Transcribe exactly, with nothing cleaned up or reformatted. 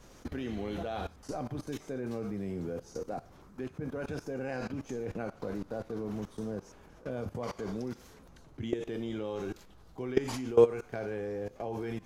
Primul, da. Am pus textele în ordine inversă, da. Deci pentru această readucere în actualitate vă mulțumesc uh, foarte mult prietenilor, colegilor care au venit